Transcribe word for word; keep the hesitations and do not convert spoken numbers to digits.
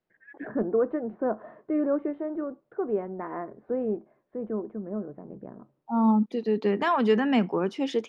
很多政策对于留学生就特别难，所以所以就就没有留在那边了。嗯，对对对，但我觉得美国确实挺